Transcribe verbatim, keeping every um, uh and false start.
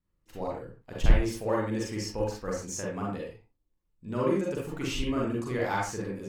water, a Chinese foreign ministry spokesperson said Monday, noting that the Fukushima nuclear accident is